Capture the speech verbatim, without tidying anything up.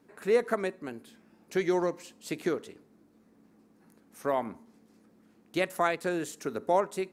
clear commitment to Europe's security. From jet fighters to the Baltic,